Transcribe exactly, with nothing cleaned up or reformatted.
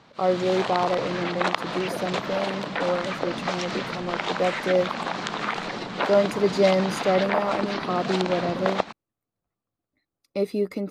are really bad at remembering to do something, or if you're trying to become more productive, going to the gym, starting out a new hobby, whatever. If you can